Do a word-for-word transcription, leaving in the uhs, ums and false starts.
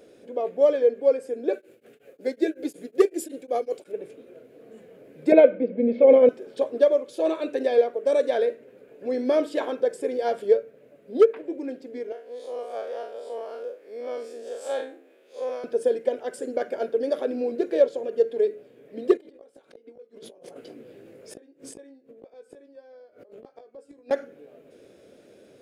Tuubaa boole leen boole seen lépp nga jël bis bi dégg sëñ Tuubaa moo tax nga def jëlaat bis bi ni soxna Anta so njabootu soxna Anta Ndiaye laa ko dara jaale muy maam Cheikh Anta ak Serigne Afia ñëpp dugg nañ ci biir nag Anta Sali Kan ak sëñ Mbàkke Anta mi nga xam ne moo njëkk a yor soxna Ja Touré mi njëkk ci war sax di wajuru soxna Faati Serigne Serigne Serigne Basiru nag